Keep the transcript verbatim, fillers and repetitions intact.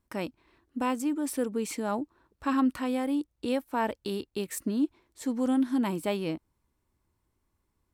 थाखाय बाजि बोसोर बैसोआव फाहामथायारि एफ आर ए एक्सनि सुबुरुन होनाय जायो।